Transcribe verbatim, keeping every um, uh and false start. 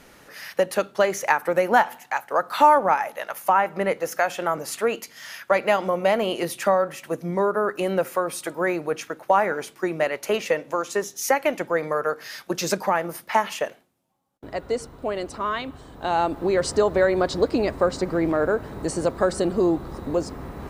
that took place after they left, after a car ride and a five-minute discussion on the street. Right now, Momeni is charged with murder in the first degree, which requires premeditation, versus second-degree murder, which is a crime of passion. At this point in time, um, we are still very much looking at first-degree murder. This is a person who was